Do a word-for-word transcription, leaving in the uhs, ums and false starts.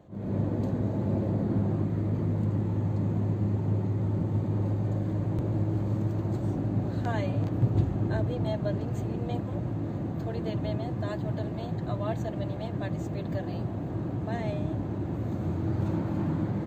हाय, अभी मैं Berling civil में हूँ। थोड़ी देर में मैं ताज होटल में अवार्ड सेरेमनी में पार्टिसिपेट कर रही हूँ। बाय।